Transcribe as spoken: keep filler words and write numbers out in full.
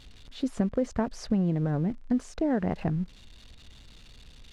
She simply stopped swinging a moment and stared at him.